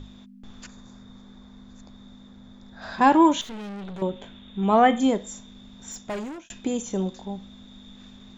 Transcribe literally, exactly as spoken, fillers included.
Хороший анекдот, молодец, споешь песенку.